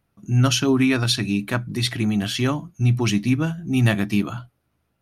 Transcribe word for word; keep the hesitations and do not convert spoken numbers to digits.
No s'hauria de seguir cap discriminació ni positiva ni negativa.